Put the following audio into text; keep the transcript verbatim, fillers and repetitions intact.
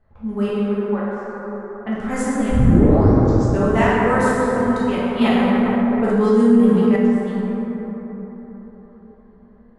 and waited for worse. And presently it looked as though that worse was going to be at hand, for the balloon had begun to sink.